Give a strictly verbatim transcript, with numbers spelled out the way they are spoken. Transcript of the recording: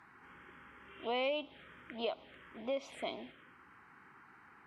Wait, yep, this thing.